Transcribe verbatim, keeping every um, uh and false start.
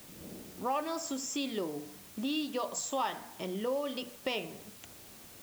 Ronald Susilo, Lee Yock Suan and Loh Lik Peng.